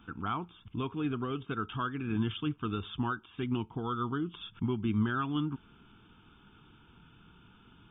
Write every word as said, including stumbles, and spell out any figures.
routes. Locally, the roads that are targeted initially for the Smart Signal Corridor routes will be Maryland,